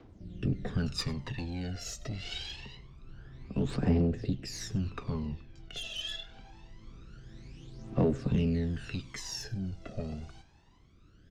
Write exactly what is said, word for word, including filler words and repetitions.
Du konzentrierst dich auf einen fixen Punkt, auf einen fixen Punkt.